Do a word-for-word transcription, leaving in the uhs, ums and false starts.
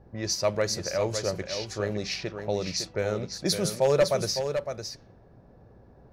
be a subrace of elves who have extremely shit quality sperm. This was followed up by the